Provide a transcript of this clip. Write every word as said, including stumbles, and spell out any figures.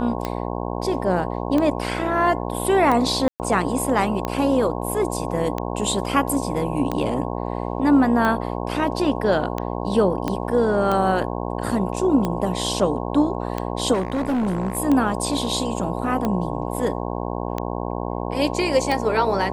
这个因为他虽然是讲伊斯兰语，他也有自己的就是他自己的语言，那么呢他这个有一个很著名的首都，首都的名字呢其实是一种花的名字。哎，这个线索让我来